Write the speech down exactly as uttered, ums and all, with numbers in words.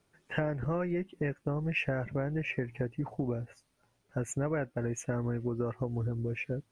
تنها یک اقدام شهروند شرکتی خوب است، پس نباید برای سرمایه‌گذارها مهم باشد.